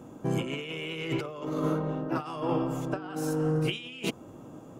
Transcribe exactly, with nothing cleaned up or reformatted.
jedoch auf das die